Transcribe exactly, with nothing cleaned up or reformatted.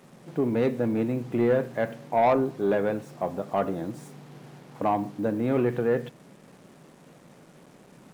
to make the meaning clear at all levels of the audience, from the neo-literate